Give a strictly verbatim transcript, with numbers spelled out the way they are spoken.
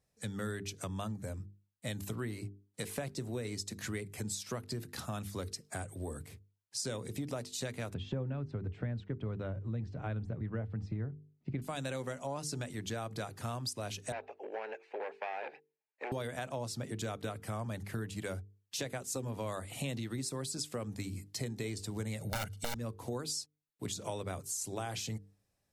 emerge among them. And three, effective ways to create constructive conflict at work. So if you'd like to check out the show notes or the transcript or the links to items that we reference here, you can find that over at awesomeatyourjob.com slash ep one forty-five. And while you're at awesomeatyourjob.com, I encourage you to check out some of our handy resources from the ten Days to Winning at Work email course, which is all about slashing